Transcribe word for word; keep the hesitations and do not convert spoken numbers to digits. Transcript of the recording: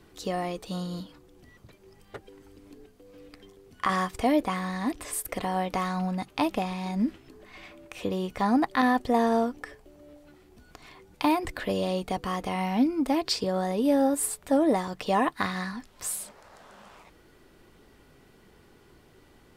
Cutie. After that, scroll down again, click on Upload, and create a pattern that you will use to lock your apps.